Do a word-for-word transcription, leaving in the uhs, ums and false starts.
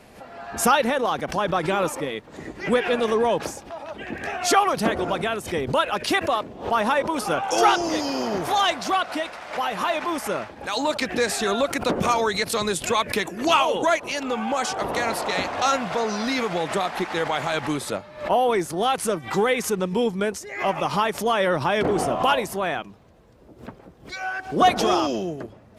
Side headlock applied by Ganosuke. Whip into the ropes. Shoulder tackle by Ganosuke, but a kip up by Hayabusa. Drop kick, flying drop kick by Hayabusa. Now look at this here. Look at the power he gets on this drop kick. Wow, oh. Right in the mush of Ganosuke. Unbelievable drop kick there by Hayabusa. Always lots of grace in the movements of the high flyer Hayabusa. Body slam. Leg drop. Ooh.